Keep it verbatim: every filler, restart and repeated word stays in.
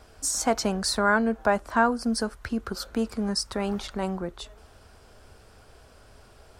setting surrounded by thousands of people speaking a strange language.